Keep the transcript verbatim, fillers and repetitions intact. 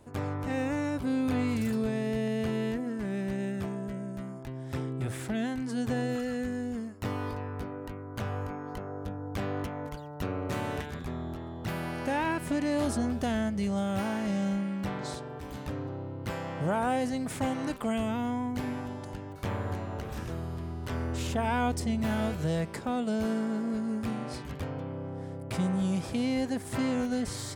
everywhere. Your friends are there. Daffodils and dandelions rising from the ground, shouting out their colors. Can you hear the fearless